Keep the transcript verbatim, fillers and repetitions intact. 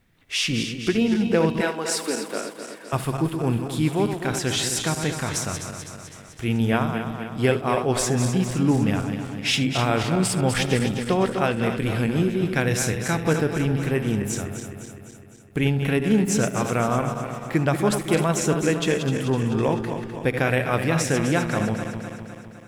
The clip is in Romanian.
Și, plin de o teamă sfântă, a făcut un chivot ca să-și scape casa. Prin ea, el a osândit lumea și a ajuns moștenitor al neprihănirii care se capătă prin credință. Prin credință, Avraam, când a fost chemat să plece într-un loc pe care avea să-l ia ca